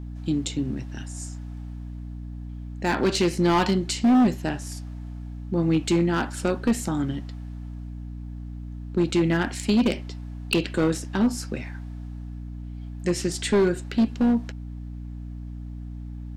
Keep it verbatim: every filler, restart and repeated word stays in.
in tune with us. That which is not in tune with us, when we do not focus on it, we do not feed it, it goes elsewhere. This is true of people,